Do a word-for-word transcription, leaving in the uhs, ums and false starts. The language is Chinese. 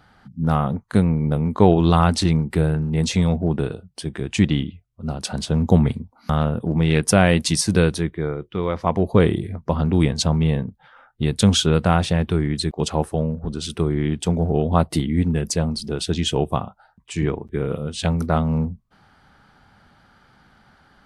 那更能够拉近跟年轻用户的这个距离，那产生共鸣。那我们也在几次的这个对外发布会，包含路演上面，也证实了大家现在对于这个国潮风，或者是对于中国文化底蕴的这样子的设计手法，具有一个相当